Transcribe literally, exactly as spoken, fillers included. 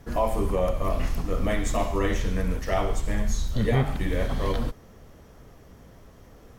Off of uh, uh, the maintenance operation and the travel expense, mm-hmm. yeah, I can do that probably.